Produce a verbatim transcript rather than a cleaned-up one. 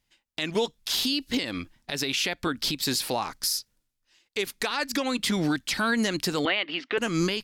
and will keep him as a shepherd keeps his flocks. If God's going to return them to the land, he's going to make